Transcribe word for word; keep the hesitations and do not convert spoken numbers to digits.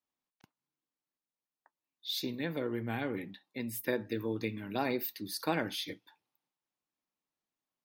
She never remarried, instead devoting her life to scholarship.